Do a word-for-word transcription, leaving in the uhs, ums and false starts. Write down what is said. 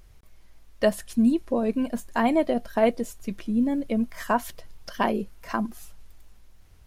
Das Kniebeugen ist eine der drei Disziplinen im Kraft-Dreikampf.